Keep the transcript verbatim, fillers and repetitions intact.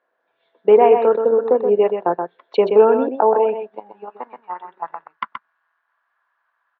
Bera aitortu dute lidertzat, Chevroni aurre egiten dioten eta herritarrek.